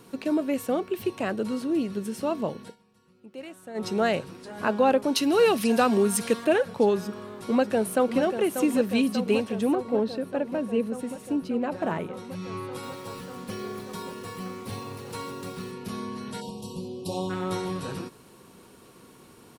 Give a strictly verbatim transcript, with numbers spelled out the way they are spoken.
do que uma versão amplificada dos ruídos à sua volta. Interessante, não é? Agora continue ouvindo a música Trancoso, uma canção que não precisa vir de dentro de uma concha para fazer você se sentir na praia.